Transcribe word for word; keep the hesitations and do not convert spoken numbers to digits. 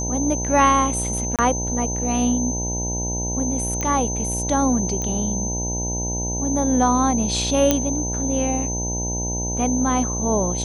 when the grass is ripe like grain, when the scythe is stoned again, when the lawn is shaven clear, then my hoe